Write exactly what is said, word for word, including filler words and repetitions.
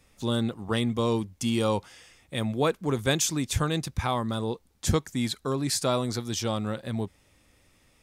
Flynn, Rainbow, Dio, and what would eventually turn into power metal took these early stylings of the genre and would